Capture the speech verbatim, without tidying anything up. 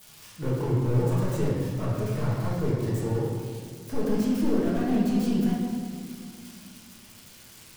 được củng cố và phát triển ở tất cả các tỉnh thành phố. Thủ tướng Chính phủ đã ban hành chương trình